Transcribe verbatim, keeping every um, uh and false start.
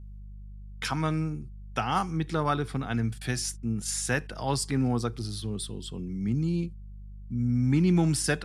kann man da mittlerweile von einem festen Set ausgehen, wo man sagt, das ist so, so, so ein Mini- Minimum-Set